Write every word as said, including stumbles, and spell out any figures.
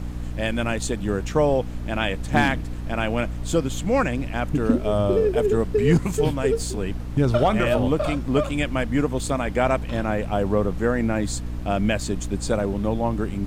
And then I said, you're a troll, and I attacked, and I went. So this morning, after uh, after a beautiful night's sleep, yes, wonderful. And looking looking at my beautiful son, I got up and I, I wrote a very nice uh, message that said, I will no longer engage